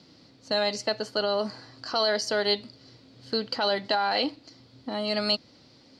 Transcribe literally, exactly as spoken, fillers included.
So I just got this little color assorted food colored dye. Uh, you're going to make